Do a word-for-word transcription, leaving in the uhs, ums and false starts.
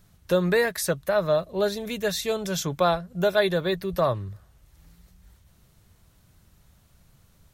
També acceptava les invitacions a sopar de gairebé tothom.